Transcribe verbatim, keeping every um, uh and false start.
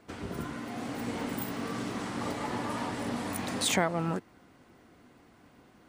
Let's try one more.